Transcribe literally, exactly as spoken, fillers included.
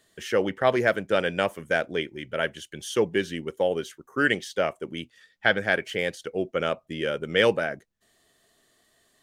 the show. We probably haven't done enough of that lately, but I've just been so busy with all this recruiting stuff that we haven't had a chance to open up the uh, the mailbag.